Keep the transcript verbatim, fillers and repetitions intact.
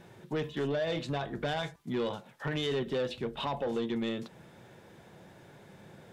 with your legs, not your back. You'll herniate a disc, you'll pop a ligament.